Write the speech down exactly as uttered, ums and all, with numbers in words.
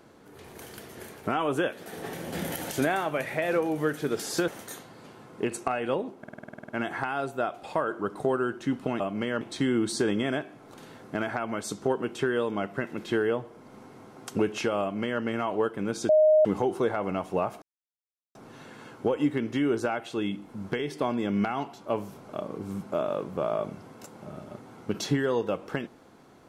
That was it. So now if I head over to the system, it's idle, and it has that part, recorder two point two sitting in it, and I have my support material and my print material, which uh, may or may not work in this situation. We hopefully have enough left. What you can do is actually, based on the amount of, of, of um, uh, material of the print,